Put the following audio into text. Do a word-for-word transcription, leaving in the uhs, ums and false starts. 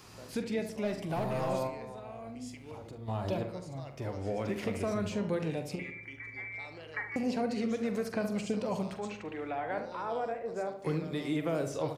Das wird jetzt gleich laut raus. Warte mal, da, der, der Wall. Du kriegst auch noch einen schönen Beutel dazu. Wenn ich heute hier mitnehmen willst, kannst du bestimmt auch im Tonstudio lagern. Aber da ist er. Und eine Eva ist auch